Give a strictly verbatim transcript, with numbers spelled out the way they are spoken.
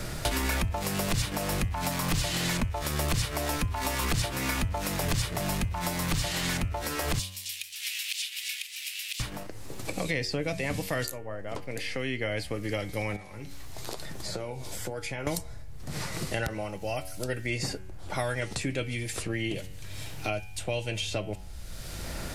Okay, so I got the amplifiers all wired up. I'm going to show you guys what we got going on. So, four channel and our monoblock. We're going to be powering up two W three uh, twelve inch subwoofer.